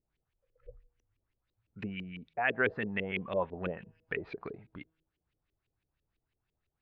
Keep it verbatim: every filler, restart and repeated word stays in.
the address and name of Lynn, basically.